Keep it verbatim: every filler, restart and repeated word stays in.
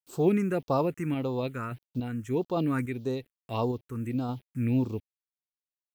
ಫೋನಿಂದ ಪಾವತಿ ಮಾಡೋವಾಗ ನಾನ್ ಜೋಪಾನ್ವಾಗಿರ್ದೆ ಆವತ್ತೊಂದಿನ ನೂರ್ ರೂಪಾಯಿ